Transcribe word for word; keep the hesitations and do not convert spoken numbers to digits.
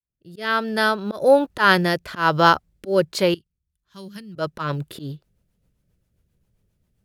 ꯌꯥꯝꯅ ꯃꯑꯣꯡ ꯇꯥꯅ ꯊꯥꯕ ꯄꯣꯠ ꯆꯩ ꯍꯧꯍꯟꯕ ꯄꯥꯝꯈꯤ꯫